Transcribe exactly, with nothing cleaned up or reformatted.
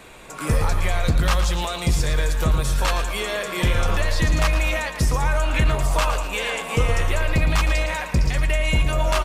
Yeah, I got a girl, your money say that's dumb as fuck. Yeah, yeah. That shit make me happy, so I don't get no fuck. Yeah, yeah. Young nigga making me happy. Every day he go up.